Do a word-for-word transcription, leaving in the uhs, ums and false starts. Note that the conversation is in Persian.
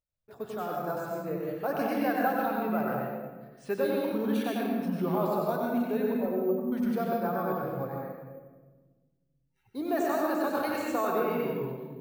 خودش رو از دست میده، بلکه هی لذت هم میبره. صدای کویرش اگه جوجه ها ساقا دیدی داری بود به جوجه به دماغت میخوره. این مثال مثال خیلی ساده ای بود